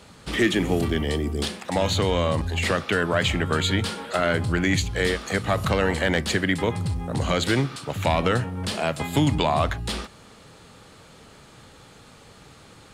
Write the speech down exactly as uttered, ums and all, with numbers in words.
pigeonholed into anything. I'm also an instructor at Rice University. I released a hip-hop coloring and activity book. I'm a husband, I'm a father. I have a food blog.